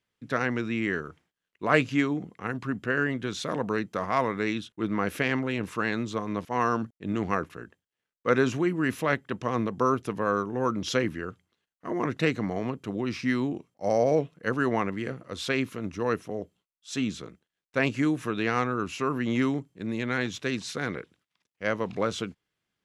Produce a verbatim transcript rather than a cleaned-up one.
time of the year. Like you, I'm preparing to celebrate the holidays with my family and friends on the farm in New Hartford. But as we reflect upon the birth of our Lord and Savior, I want to take a moment to wish you all, every one of you, a safe and joyful season. Thank you for the honor of serving you in the United States Senate. Have a blessed